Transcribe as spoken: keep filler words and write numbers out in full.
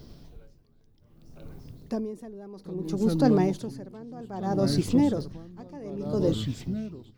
También saludamos con mucho gusto al maestro Servando Alvarado Cisneros, académico del Cisneros.